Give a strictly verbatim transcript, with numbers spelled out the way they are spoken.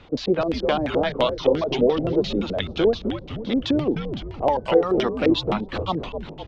The seat on Sky High costs so much more than the seat next to it. Me too. Our fares are based on comfort.